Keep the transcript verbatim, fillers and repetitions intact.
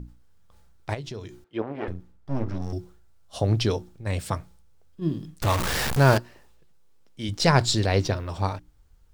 白酒永远不如红酒耐放。嗯，好，那以价值来讲的话，